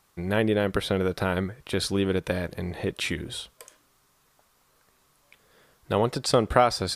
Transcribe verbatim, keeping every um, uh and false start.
ninety-nine percent of the time, just leave it at that and hit choose. Now once it's done processing,